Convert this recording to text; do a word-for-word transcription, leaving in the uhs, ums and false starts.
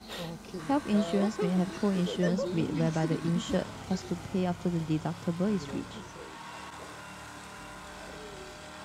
Health insurance may have co-insurance rate whereby the insured has to pay after the deductible is reached.